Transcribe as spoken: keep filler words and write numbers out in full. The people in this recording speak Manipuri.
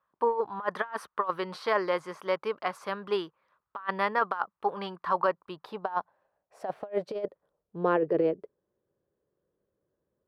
ꯄꯨ ꯃꯗ꯭ꯔꯥꯁ ꯄ꯭ꯔꯣꯚꯤꯟꯁꯤꯌꯦꯜ ꯂꯦꯖꯤꯁꯂꯦꯇꯤꯚ ꯑꯦꯁꯦꯝꯕ꯭ꯂꯤ ꯄꯥꯟꯅꯅꯕ ꯄꯨꯛꯅꯤꯡ ꯊꯧꯒꯠꯄꯤꯈꯤꯕ ꯁꯐꯔꯖꯦꯠ ꯃꯥꯔꯒꯔꯦꯠ